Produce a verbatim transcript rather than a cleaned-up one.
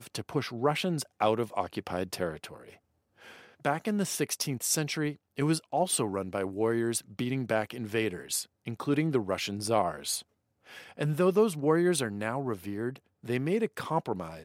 to push Russians out of occupied territory. Back in the sixteenth century, it was also run by warriors beating back invaders, including the Russian czars. And though those warriors are now revered, they made a compromise